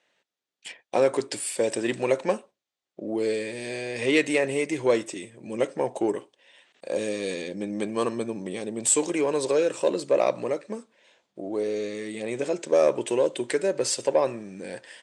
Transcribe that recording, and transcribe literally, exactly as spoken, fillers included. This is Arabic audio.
انا كنت في تدريب ملاكمة، وهي دي يعني هي دي هوايتي، ملاكمة وكورة. آه، من من من من- يعني من صغري وانا صغير خالص بلعب ملاكمة. ويعني دخلت بقى بطولات وكده، بس طبعا